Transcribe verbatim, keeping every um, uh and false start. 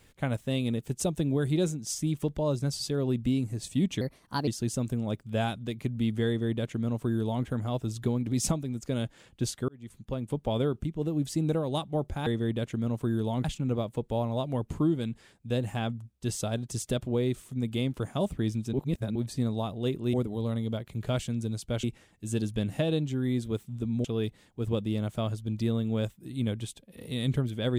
kind of thing. And if it's something where he doesn't see football as necessarily being his future, obviously something like that that could be very, very detrimental for your long-term health is going to be something that's going to discourage you from playing football. There are people that we've seen that are a lot more very, very detrimental for your long passionate about football and a lot more proven that have decided to step away from the game for health reasons. And we've seen a lot lately more that we're learning about concussions, and especially as it has been head injuries with the with what the N F L has been dealing with, you know, just in terms of everything.